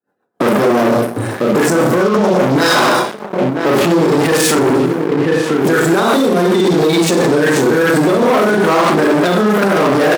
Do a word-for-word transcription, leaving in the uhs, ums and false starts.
It's a verbal map of human history. There's nothing like it in ancient literature. There is no other document I've ever found yet